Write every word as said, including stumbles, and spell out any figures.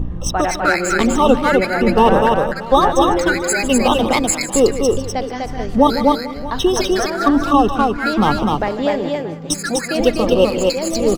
On how to predict better. One, two, giving them benefit. Good. One, one, choose, choose, untype, map, map. Different.